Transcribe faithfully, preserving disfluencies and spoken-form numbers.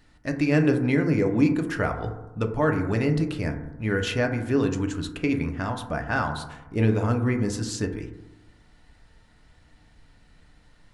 At the end of nearly a week of travel, the party went into camp near a shabby village which was caving house by house into the hungry Mississippi.